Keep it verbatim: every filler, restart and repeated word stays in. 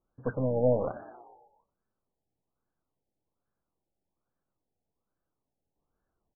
不是那个问问。